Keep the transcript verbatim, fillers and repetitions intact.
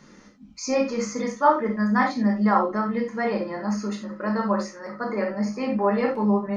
Все эти средства предназначены для удовлетворения насущных продовольственных потребностей более полумиллиона человек.